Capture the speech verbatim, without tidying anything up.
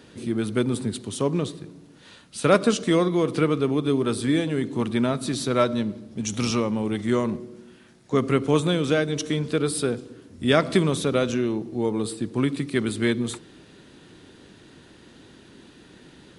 i bezbednostnih sposobnosti, strateški odgovor treba da bude u razvijanju i koordinaciji saradnje među državama u regionu, koje prepoznaju zajedničke interese i aktivno sarađuju u oblasti politike, bezbednosti.